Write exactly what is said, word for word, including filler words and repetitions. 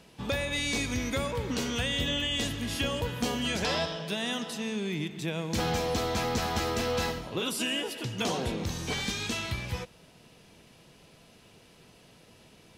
Baby, you've been growing lately, it's been showing from your head down to your toe. Little sister, don't you